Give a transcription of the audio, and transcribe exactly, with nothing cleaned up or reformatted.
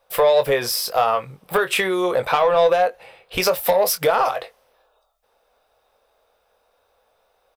for all of his um, virtue and power and all that, he's a false god.